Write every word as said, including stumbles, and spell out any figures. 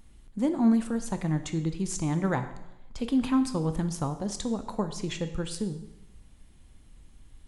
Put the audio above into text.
Then only for a second or two did he stand erect, taking counsel with himself as to what course he should pursue.